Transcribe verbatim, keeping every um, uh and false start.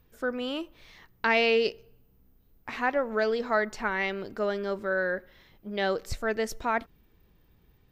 For me, I had a really hard time going over notes for this podcast.